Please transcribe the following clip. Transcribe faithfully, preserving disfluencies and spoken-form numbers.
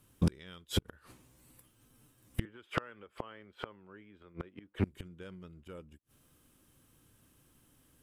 the answer. You're just trying to find some reason that you can condemn and judge